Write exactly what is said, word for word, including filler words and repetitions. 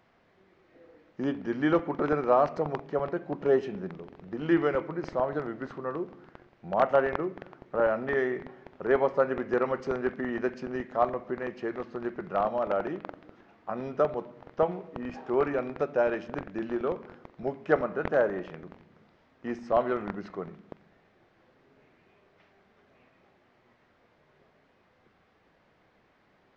ఇది ఢిల్లీలో కుట్ర జరిగిన రాష్ట్ర ముఖ్యమంత్రి కుట్ర వేసింది. దీనిలో ఢిల్లీ పోయినప్పుడు స్వామిజీని విప్పించుకున్నాడు, మాట్లాడిండు. అన్ని రేపు వస్తా అని చెప్పి, జ్వరం వచ్చిందని చెప్పి, ఇది వచ్చింది, కాలు నొప్పినాయి, చేతి వస్తుందని చెప్పి డ్రామాలు ఆడి అంతా మొత్తం ఈ స్టోరీ అంతా తయారు చేసింది ఢిల్లీలో ముఖ్యమంత్రి తయారు చేసిండు ఈ స్వామిజీని విప్పించుకొని.